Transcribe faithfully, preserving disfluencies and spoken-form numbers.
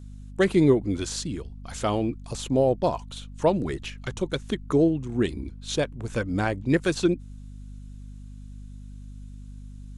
Breaking open the seal, I found a small box, from which I took a thick gold ring set with a magnificent